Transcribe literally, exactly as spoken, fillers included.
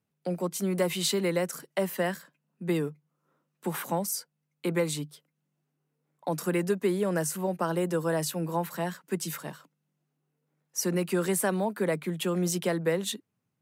On continue d'afficher les lettres F R, B E, pour France et Belgique. Entre les deux pays, on a souvent parlé de relations grand frère-petit frère. Ce n'est que récemment que la culture musicale belge